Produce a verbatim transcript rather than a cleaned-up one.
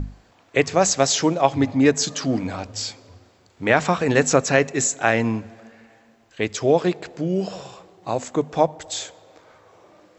Etwas, was schon auch mit mir zu tun hat. Mehrfach in letzter Zeit ist ein Rhetorikbuch aufgepoppt